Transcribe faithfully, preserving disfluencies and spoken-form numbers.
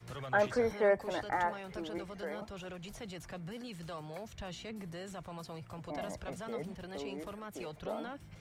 Rozmawiają także dowody na to, że rodzice dziecka byli w domu w czasie, gdy za pomocą ich komputera sprawdzano w internecie informacje o trumnach